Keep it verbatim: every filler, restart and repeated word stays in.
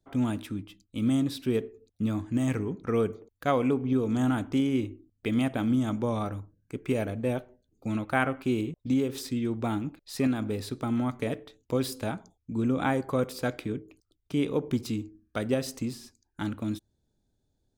tung acuc i Main Street nyo Nehru Road ka olub yo meno atir pi mita mia aboro ki pyera adek kun okato ki D F C U Bank, Sinabay Supermarket, Posta, Gulu High Court Circuit ki opici pa Justice and Cons